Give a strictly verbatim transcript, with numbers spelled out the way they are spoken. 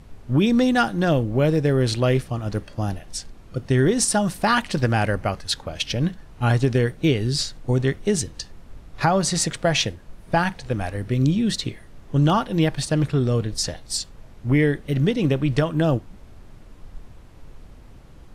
We may not know whether there is life on other planets, but there is some fact of the matter about this question. Either there is or there isn't. How is this expression, fact of the matter, being used here? Well, not in the epistemically loaded sense. We're admitting that we don't know.